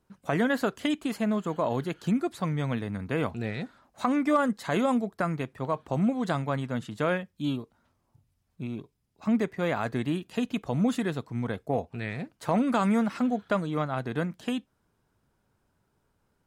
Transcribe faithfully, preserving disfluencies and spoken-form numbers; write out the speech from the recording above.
관련해서 케이티 세노조가 어제 긴급 성명을 냈는데요. 네. 황교안 자유한국당 대표가 법무부 장관이던 시절 이, 이 황 대표의 아들이 케이티 법무실에서 근무를 했고 네. 정강윤 한국당 의원 아들은 케이티